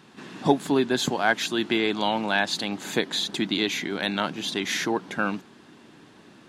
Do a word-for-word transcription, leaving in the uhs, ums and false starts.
Hopefully this will actually be a long-lasting fix to the issue and not just a short-term